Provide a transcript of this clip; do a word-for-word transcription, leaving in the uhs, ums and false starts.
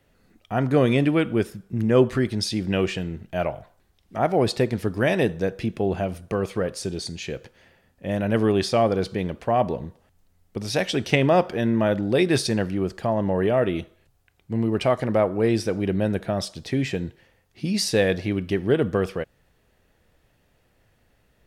I'm going into it with no preconceived notion at all. I've always taken for granted that people have birthright citizenship, and I never really saw that as being a problem. But this actually came up in my latest interview with Colin Moriarty. When we were talking about ways that we'd amend the Constitution, he said he would get rid of birthright.